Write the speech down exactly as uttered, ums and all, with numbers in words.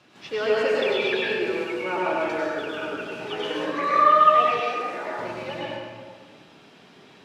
She likes it when you rub on her.